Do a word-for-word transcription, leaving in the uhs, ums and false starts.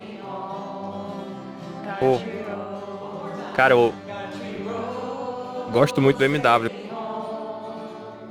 Pô, cara, eu gosto muito do M W.